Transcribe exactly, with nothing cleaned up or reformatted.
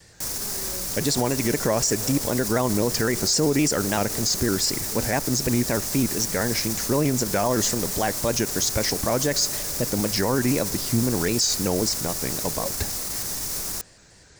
I just wanted to get across that deep underground military facilities are not a conspiracy. What happens beneath our feet is garnishing trillions of dollars from the black budget for special projects that the majority of the human race knows nothing about.